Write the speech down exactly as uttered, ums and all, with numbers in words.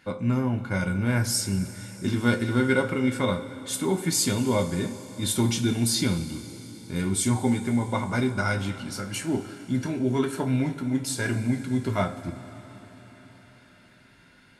Fala, não, cara, não é assim. Ele vai, ele vai virar pra mim e falar: estou oficiando o A B e estou te denunciando. É, o senhor cometeu uma barbaridade aqui, sabe? Tipo, então o rolê fica muito, muito sério, muito, muito rápido.